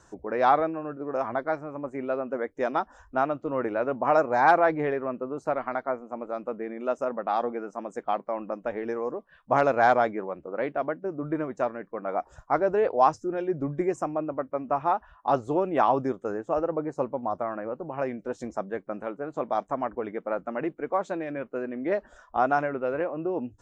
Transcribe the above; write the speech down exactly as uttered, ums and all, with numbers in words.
ಕೂಡ ಯಾರನ್ನು ನೋಡಿದ್ರು ಕೂಡ ಹಣಕಾಸಿನ ಸಮಸ್ಯೆ ಇಲ್ಲದಂಥ ವ್ಯಕ್ತಿಯನ್ನ ನಾನಂತೂ ನೋಡಿಲ್ಲ. ಅದು ಬಹಳ ರ್ಯಾರ್ ಆಗಿ ಹೇಳಿರುವಂಥದ್ದು, ಸರ್ ಹಣಕಾಸಿನ ಸಮಸ್ಯೆ ಅಂಥದ್ದು ಏನಿಲ್ಲ ಸರ್, ಬಟ್ ಆರೋಗ್ಯದ ಸಮಸ್ಯೆ ಕಾಡ್ತಾ ಉಂಟಂತ ಹೇಳಿರೋರು ಬಹಳ ರ್ಯಾರ್ ಆಗಿರುವಂಥದ್ದು, ರೈಟ್. ಬಟ್ ದುಡ್ಡಿನ ವಿಚಾರನ ಇಟ್ಕೊಂಡಾಗ ಹಾಗಾದರೆ ವಾಸ್ತುವಿನಲ್ಲಿ ದುಡ್ಡಿಗೆ ಸಂಬಂಧಪಟ್ಟಂತಹ ಆ ಝೋನ್ ಯಾವುದಿರ್ತದೆ, ಸೊ ಅದರ ಬಗ್ಗೆ ಸ್ವಲ್ಪ ಮಾತಾಡೋಣ ಇವತ್ತು. ಬಹಳ ಇಂಟ್ರೆಸ್ಟಿಂಗ್ ಸಬ್ಜೆಕ್ಟ್ ಅಂತ ಹೇಳ್ತಾರೆ, ಸ್ವಲ್ಪ ಅರ್ಥ ಮಾಡ್ಕೊಳ್ಳಿಕ್ಕೆ ಪ್ರಯತ್ನ ಮಾಡಿ. ಪ್ರಿಕಾಷನ್ ಏನಿರ್ತದೆ ನಿಮಗೆ ನಾನು ಹೇಳೋದಾದರೆ, ಒಂದು